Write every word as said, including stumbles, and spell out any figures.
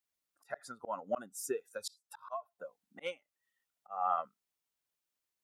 Texans going one and six. That's tough though, man. Um,